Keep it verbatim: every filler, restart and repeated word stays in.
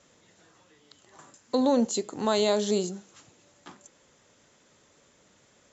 лунтик моя жизнь